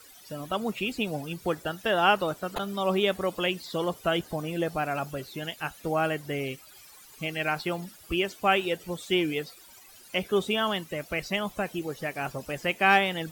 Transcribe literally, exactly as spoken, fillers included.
Se nota muchísimo. Importante dato, esta tecnología de ProPlay solo está disponible para las versiones actuales de generación P S cinco y Xbox Series. Exclusivamente, P C no está aquí por si acaso. P C cae en el